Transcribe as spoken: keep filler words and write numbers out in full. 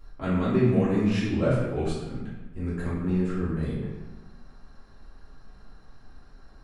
On Monday morning, she left Ostend in the company of her maid.